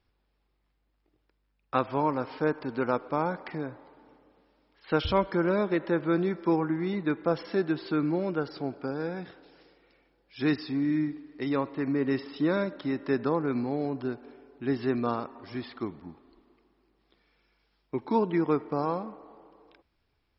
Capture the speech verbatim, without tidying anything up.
Avant la fête de la Pâque, sachant que l'heure était venue pour lui de passer de ce monde à son Père, Jésus, ayant aimé les siens qui étaient dans le monde, les aima jusqu'au bout. Au cours du repas,